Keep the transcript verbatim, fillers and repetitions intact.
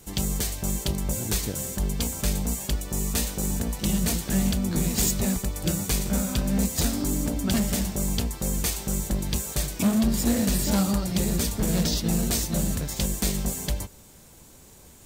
All his preciousness